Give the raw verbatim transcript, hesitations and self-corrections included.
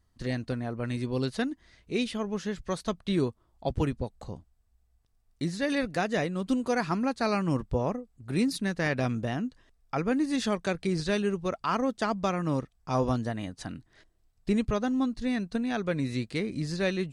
Antony Albanese বলেছেন, এই সর্বশেষ প্রস্তাবটিও অপরিপক্ষ। ইসরায়েলের গাজায় নতুন করে হামলা চালানোর পর গ্রিনস নেতা অ্যাডাম ব্যান্ড আলবানিজি সরকারকে ইসরায়েলের উপর আরও চাপ বাড়ানোর আহ্বান জানিয়েছেন। তিনি প্রধানমন্ত্রী অ্যান্টনি আলবানিজিকে ইসরায়েলের